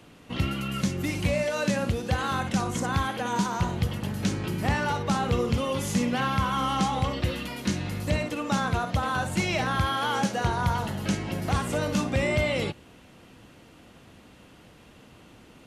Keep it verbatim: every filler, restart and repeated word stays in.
Fiquei olhando da calçada, ela parou no sinal, dentro uma rapaziada, passando bem.